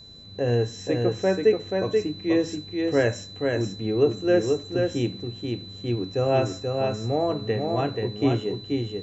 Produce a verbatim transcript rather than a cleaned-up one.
A sycophantic, obsequious press would be worthless to him. To him, he would tell us on more than one occasion.